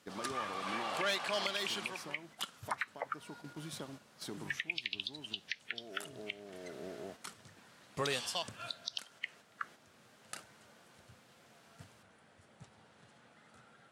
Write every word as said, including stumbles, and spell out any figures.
Great combination for... Faz parte da sua composição. Ser bruxoso, gasoso ou... ou, ou, ou. Brilliant. Oh.